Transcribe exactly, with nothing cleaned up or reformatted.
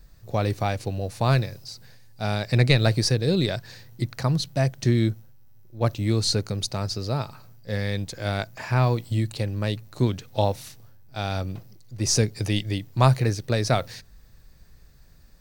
qualify for more finance. Uh, and again, like you said earlier, it comes back to what your circumstances are and uh, how you can make good of um, the, the the market as it plays out.